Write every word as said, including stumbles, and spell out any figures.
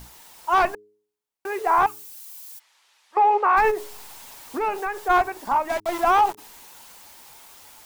อ่านหรือยังรู้ไหมเรื่องนั้นกลายเป็นข่าวใหญ่ไปแล้ว